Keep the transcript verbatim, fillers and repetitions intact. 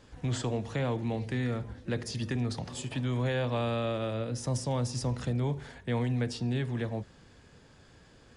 Nous serons prêts à augmenter euh, l'activité de nos centres. Il suffit d'ouvrir euh, cinq cents à six cents créneaux et en une matinée, vous les remplissez.